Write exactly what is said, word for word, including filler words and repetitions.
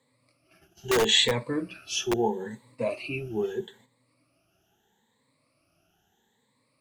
The shepherd swore that he would